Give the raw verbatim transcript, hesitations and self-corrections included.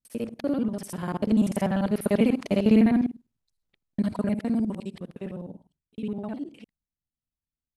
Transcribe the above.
Facebook, WhatsApp, el Instagram, lo que fue el Telegram, nos conectan un poquito, pero igual